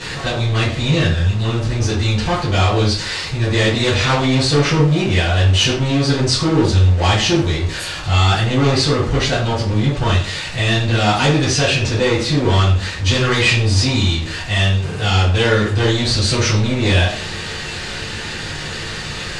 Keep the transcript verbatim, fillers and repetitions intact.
that we might be in. I mean, one of the things that Dean talked about was, you know, the idea of how we use social media, and should we use it in schools, and why should we? Uh, and he really sort of pushed that multiple viewpoint. And uh, I did a session today too on Generation Z and uh, their their use of social media.